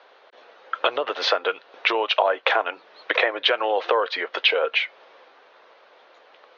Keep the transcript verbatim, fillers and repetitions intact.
Another descendant, George I. Cannon, became a general authority of the church.